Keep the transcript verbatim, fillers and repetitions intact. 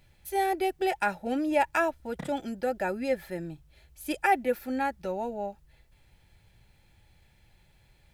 Ŋusẽ aɖe kple ahomya aƒo tso ŋdɔ ga wuieve me si aɖe fu na dɔwɔwɔ.